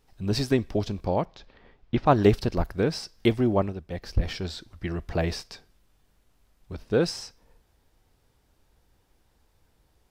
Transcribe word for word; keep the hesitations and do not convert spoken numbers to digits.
And this is the important part. If I left it like this, every one of the backslashes would be replaced with this.